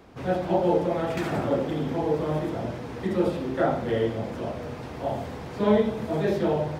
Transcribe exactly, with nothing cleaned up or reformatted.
那透过中央市场的建议，透过中央市场去做修改的动作。哦，所以我在想，